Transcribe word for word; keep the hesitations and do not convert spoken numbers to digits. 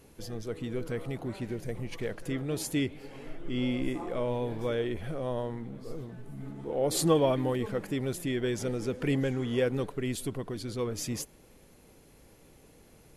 Za hidrotehniku i hidrotehničke aktivnosti i ovaj, um, osnova mojih aktivnosti je vezana za primjenu jednog pristupa koji se zove sistem.